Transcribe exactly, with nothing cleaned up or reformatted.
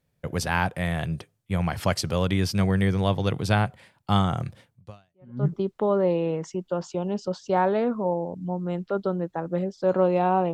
it was at, and you know my flexibility is nowhere near the level that it was at. Um, but cierto tipo de situaciones sociales o momentos donde tal vez estoy rodeada de